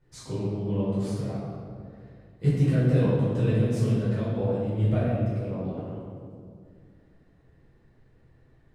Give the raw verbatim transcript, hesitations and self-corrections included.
Scorbugo l'autostrada e ti canterò tutte le canzoni da cowboy dei miei parenti che lavorano.